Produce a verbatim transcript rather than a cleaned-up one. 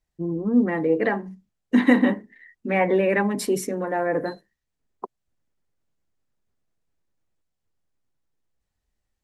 Mm, me alegra. Me alegra muchísimo, la verdad.